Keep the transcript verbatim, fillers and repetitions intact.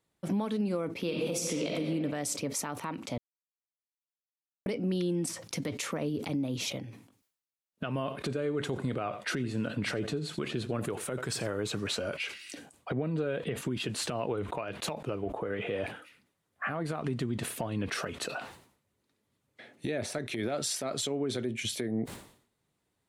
of Modern European History at the University of Southampton. What it means to betray a nation. Now, Mark, today we're talking about treason and traitors, which is one of your focus areas of research. I wonder if we should start with quite a top-level query here. How exactly do we define a traitor? Yes, thank you. That's that's always an interesting